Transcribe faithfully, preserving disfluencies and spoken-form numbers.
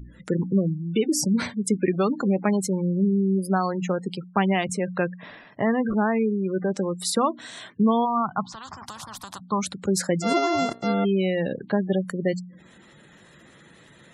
ну, Бибисом, типа ребенком, я понятия не, не знала ничего о таких понятиях, как anxiety и вот это вот все, но абсолютно точно, что это то, что происходило, и каждый раз, когда